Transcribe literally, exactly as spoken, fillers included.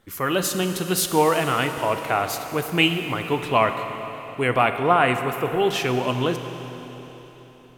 For listening to the Score N I podcast with me, Michael Clark. We're back live with the whole show on Liz.